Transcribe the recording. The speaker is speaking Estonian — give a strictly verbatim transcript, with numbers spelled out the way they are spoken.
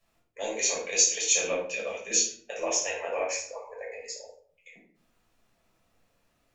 mängis orkestris tšellot ja tahtis, et laste nimed oleksid ka kuidagi niisama.